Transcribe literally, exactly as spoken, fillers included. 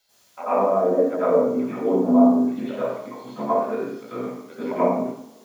Aber jetzt aber die Frohnummer, die ich da die große Masse ist, äh, ist immer noch gut.